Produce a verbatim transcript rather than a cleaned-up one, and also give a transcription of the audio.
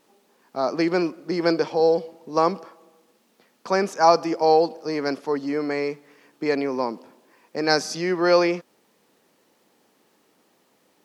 uh, leaving, leaving the whole lump. Cleanse out the old leaven, for you may be a new lump. And as you really